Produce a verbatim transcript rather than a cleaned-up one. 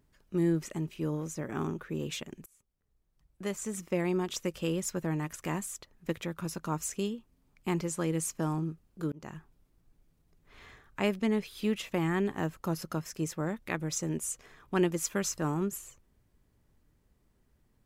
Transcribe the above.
moves and fuels their own creations. This is very much the case with our next guest, Viktor Kossakovsky, and his latest film, Gunda. I have been a huge fan of Kossakovsky's work ever since one of his first films,